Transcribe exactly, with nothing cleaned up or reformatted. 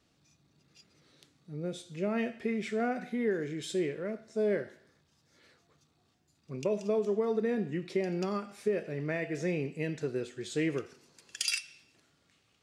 And this giant piece right here, as you see it right there, when both of those are welded in, you cannot fit a magazine into this receiver.